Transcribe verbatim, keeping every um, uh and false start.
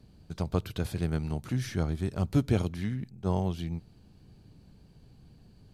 n'étant pas tout à fait les mêmes non plus, je suis arrivé un peu perdu dans une